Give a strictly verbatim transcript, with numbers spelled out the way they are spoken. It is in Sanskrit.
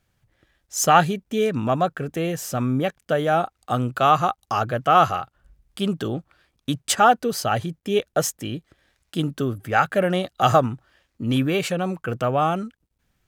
साहित्ये मम कृते सम्यक्तया अङ्काः आगताः किन्तु इच्छा तु साहित्ये अस्ति किन्तु व्याकरणे अहं निवेशनं कृतवान्